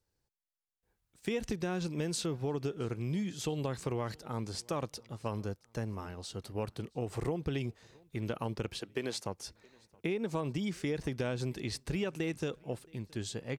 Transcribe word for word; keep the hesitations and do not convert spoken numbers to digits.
veertigduizend mensen worden er nu zondag verwacht aan de start van de tien miles. Het wordt een overrompeling in de Antwerpse binnenstad. Een van die veertigduizend is triatlete of intussen